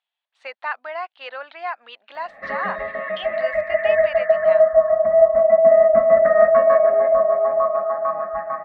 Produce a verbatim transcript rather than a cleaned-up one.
ᱥᱮᱛᱟᱜ ᱵᱮᱲᱟ ᱠᱮᱨᱚᱞ ᱨᱮᱭᱟᱜ ᱢᱤᱫ ᱜᱞᱟᱥ ᱪᱟ ᱤᱧ ᱨᱟᱹᱥᱠᱟᱹᱛᱮᱭ ᱯᱮᱨᱮᱡᱤᱧᱟ।